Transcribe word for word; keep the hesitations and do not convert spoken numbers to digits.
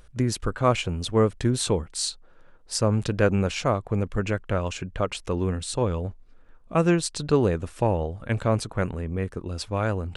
These precautions were of two sorts, some to deaden the shock when the projectile should touch the lunar soil, others to delay the fall and consequently make it less violent.